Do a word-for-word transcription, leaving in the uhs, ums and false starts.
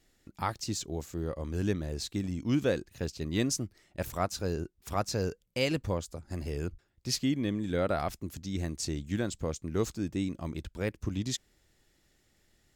Arktis-ordfører og medlem af adskillige udvalg, Kristian Jensen, er frataget, frataget alle poster, han havde. Det skete nemlig lørdag aften, fordi han til Jyllandsposten luftede ideen om et bredt politisk